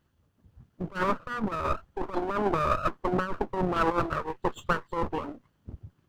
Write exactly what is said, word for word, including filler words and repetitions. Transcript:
Balsama is a member of the multiple myeloma with dysplasia.